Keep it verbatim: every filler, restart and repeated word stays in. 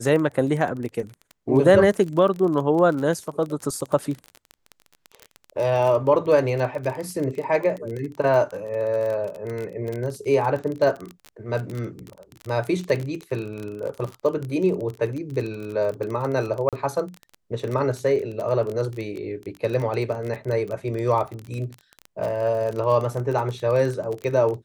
زي ما كان ليها قبل كده، وده بالظبط. ناتج برضو ان هو الناس فقدت الثقة فيه. آه برضو يعني انا احب احس ان في حاجه ان انت آه ان, إن الناس ايه عارف انت ما, ما فيش تجديد في ال- في الخطاب الديني، والتجديد بال بالمعنى اللي هو الحسن، مش المعنى السيء اللي اغلب الناس بي بيتكلموا عليه بقى، ان احنا يبقى في ميوعة في الدين، آه اللي هو مثلا تدعم الشواذ او كده، او